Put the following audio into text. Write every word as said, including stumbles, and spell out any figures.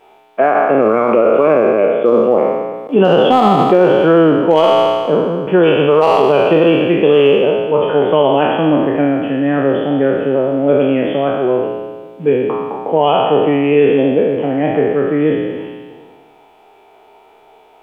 at and around our planet at some point. You know, the sun goes through quite periods of eruptive activity, particularly at what's called solar maximum, which we're coming to now. The sun goes through an eleven-year cycle of being quiet for a few years and then becoming active for a few years.